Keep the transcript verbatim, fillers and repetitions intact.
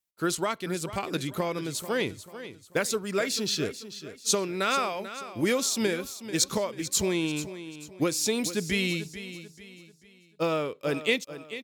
Chris Rock in his apology called him his friend. That's a relationship. So now Will Smith is caught between what seems to be uh, an inch.